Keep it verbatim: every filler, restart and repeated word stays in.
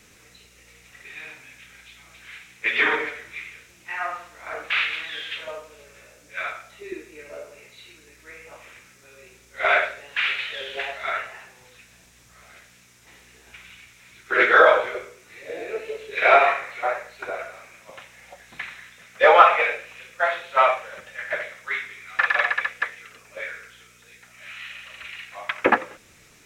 And you were Alice Rogers, yeah. Two theologians. She was a great help in promoting right. the show that right. animals. Right. She's a pretty girl too. Yeah, yeah that's right. So that, um, they want to get it. The press is out there. They're having a briefing. I'd like to take a picture of them later as soon as they come in.